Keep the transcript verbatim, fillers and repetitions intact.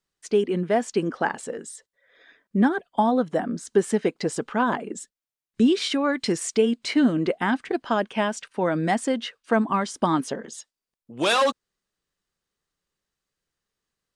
Estate investing classes. Not all of them specific to Surprise. Be sure to stay tuned after the podcast for a message from our sponsors. Well,